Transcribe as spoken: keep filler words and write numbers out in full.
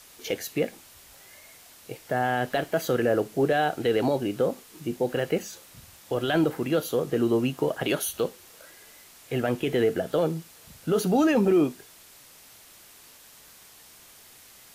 Shakespeare. Está Cartas sobre la locura de Demócrito, de Hipócrates. Orlando Furioso, de Ludovico Ariosto. El banquete de Platón. Los Buddenbrook.